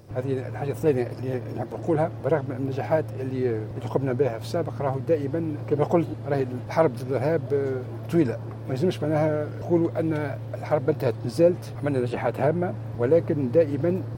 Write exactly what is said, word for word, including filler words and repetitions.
هذه الحاجة الثانية اللي نحب نقولها، برغم النجاحات اللي قمنا بها في السابق، راهو دائما كما قلت راهي الحرب ضد الإرهاب طويلة، ما يلزمش معناها نقولوا أن الحرب انتهت، نزلت عملنا نجاحات هامة، ولكن دائما